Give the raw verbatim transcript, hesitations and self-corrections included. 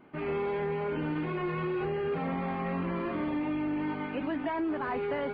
It was then that I first